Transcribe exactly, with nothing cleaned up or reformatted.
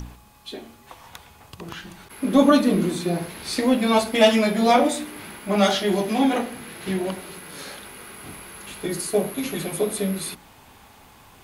Добрый день, друзья! Сегодня у нас пианино Беларусь. Мы нашли вот номер его четыреста сорок тысяч восемьсот семьдесят.